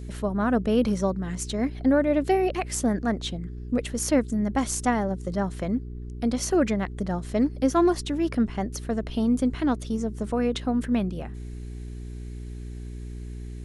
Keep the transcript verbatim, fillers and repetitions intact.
Fomar obeyed his old master and ordered a very excellent luncheon, which was served in the best style of the Dolphin, and a sojourn at the Dolphin is almost a recompense for the pains and penalties of the voyage home from India.